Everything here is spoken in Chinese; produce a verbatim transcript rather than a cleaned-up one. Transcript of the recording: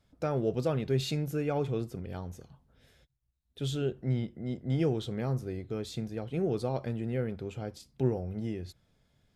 但我不知道你对薪资要求是怎么样子啊？就是你你你有什么样子的一个薪资要求？因为我知道 engineering 读出来不容易。